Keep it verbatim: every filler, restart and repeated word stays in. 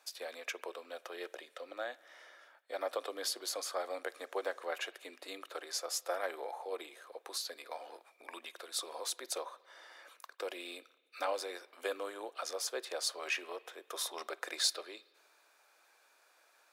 a niečo podobné, to je prítomné. Ja na tomto mieste by som sa aj veľmi pekne poďakovať všetkým tým, ktorí sa starajú o chorých, opustených, o ľudí, ktorí sú v hospicoch, ktorí naozaj venujú a zasvetia svoj život tejto službe Kristovi.